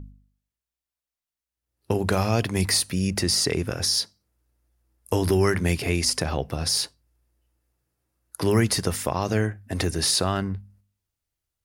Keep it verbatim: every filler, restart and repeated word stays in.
O God, make speed to save us. O Lord, make haste to help us. Glory to the Father, and to the Son,